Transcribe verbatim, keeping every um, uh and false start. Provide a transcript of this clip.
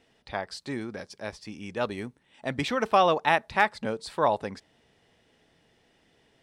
TaxStew, that's S T E W, and be sure to follow at TaxNotes for all things